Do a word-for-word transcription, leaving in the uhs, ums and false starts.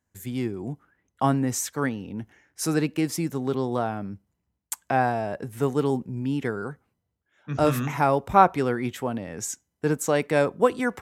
view on this screen so that it gives you the little um uh the little meter of mm-hmm. how popular each one is. That it's like, uh, what year